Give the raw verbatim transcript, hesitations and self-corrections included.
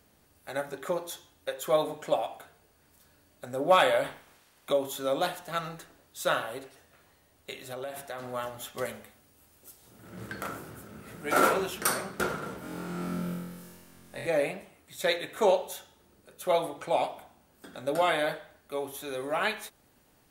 and have the cut at twelve o'clock, and the wire goes to the left hand side, it is a left hand wound spring. Bring the other spring. Again, if you take the cut at twelve o'clock and the wire goes to the right,